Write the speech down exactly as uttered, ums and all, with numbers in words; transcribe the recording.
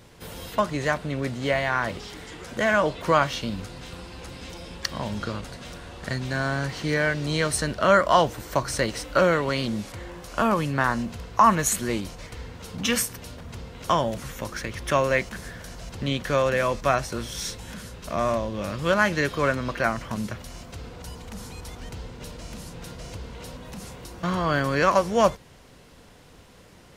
What the fuck is happening with the A I? They're all crashing. Oh god. And uh, here Neos and Er. Oh, for fuck's sakes, Erwin, Erwin, man, honestly, just oh, for fuck's sake, Tolek, Nico, they all passed us. Oh god, we like the Record and the McLaren Honda. Oh, and we all what?